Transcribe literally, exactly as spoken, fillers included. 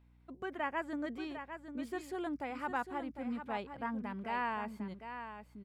जोबोद रागा जोङोदि बिसोर सोलोंथाइ हाबाफारिफोरनिफ्राय रां दानगासिनो।